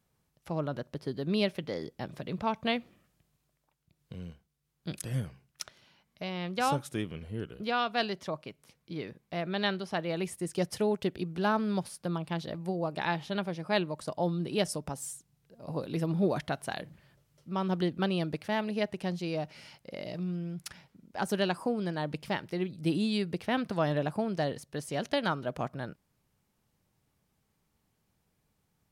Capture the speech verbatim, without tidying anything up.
förhållandet betyder mer för dig än för din partner. Mm. Mm. Damn. Eh, ja, sucks to even hear that. Ja, väldigt tråkigt ju. Eh, men ändå så här realistiskt. Jag tror typ ibland måste man kanske våga erkänna för sig själv också om det är så pass liksom hårt att så här, man har blivit, man är en bekvämlighet, det kanske är eh, alltså relationen är bekvämt. Det, det är ju bekvämt att vara i en relation där speciellt där den andra partnern